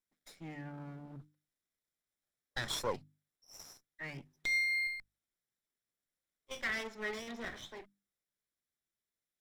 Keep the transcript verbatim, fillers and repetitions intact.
Two. Ashley. Great. Hey guys, my name is Ashley.